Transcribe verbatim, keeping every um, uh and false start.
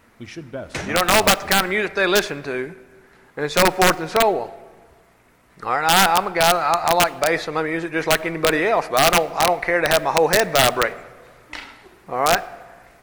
We should best. You don't know about the kind of music they listen to, and so forth and so on. All right, I, I'm a guy. I, I like bass in my music just like anybody else, but I don't. I don't care to have my whole head vibrating. All right.